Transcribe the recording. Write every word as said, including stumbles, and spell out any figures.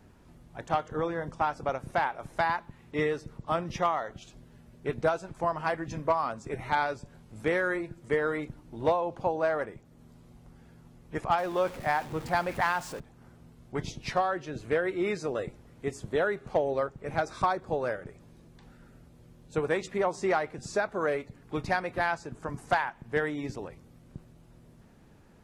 I talked earlier in class about a fat. A fat is uncharged. It doesn't form hydrogen bonds. It has very, very low polarity. If I look at glutamic acid, which charges very easily, it's very polar. It has high polarity. So with H P L C, I could separate glutamic acid from fat very easily.